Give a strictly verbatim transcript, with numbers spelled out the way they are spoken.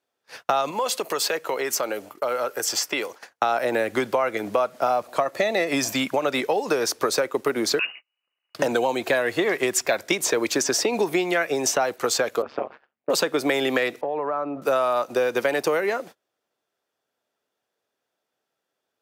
Uh, Mosto Prosecco, it's on a uh, it's a steal uh, and a good bargain. But uh, Carpene is the one of the oldest Prosecco producers, and the one we carry here, it's Cartizze, which is a single vineyard inside Prosecco. So Prosecco is mainly made all around uh, the the Veneto area.